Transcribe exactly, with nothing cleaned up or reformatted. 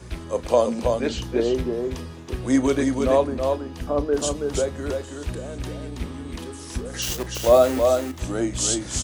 Upon, upon this day, day, we would acknowledge, acknowledge Thomas Beggar, standing in need of fresh supply, grace. grace.